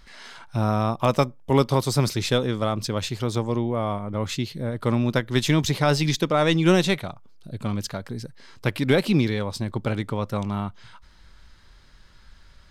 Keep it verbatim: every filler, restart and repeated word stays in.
Uh, ale ta, podle toho, co jsem slyšel i v rámci vašich rozhovorů a dalších eh, ekonomů, tak většinou přichází, když to právě nikdo nečeká, ta ekonomická krize. Tak do jaký míry je vlastně jako predikovatelná?